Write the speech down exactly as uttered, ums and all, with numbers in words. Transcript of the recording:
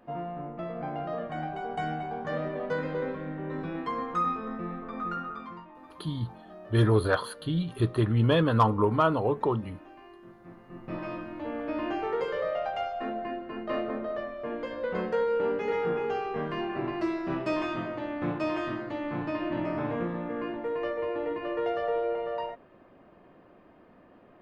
Qui Belozerski était lui-même un anglomane reconnu.